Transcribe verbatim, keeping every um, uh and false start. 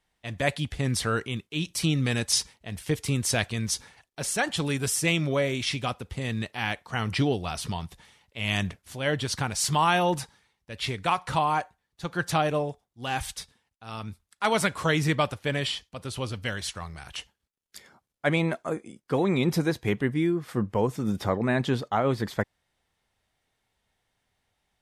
and Becky pins her in eighteen minutes and fifteen seconds, essentially the same way she got the pin at Crown Jewel last month. And Flair just kind of smiled that she had got caught, took her title, left. Um, I wasn't crazy about the finish, but this was a very strong match. I mean, uh, going into this pay-per-view for both of the title matches, I was expecting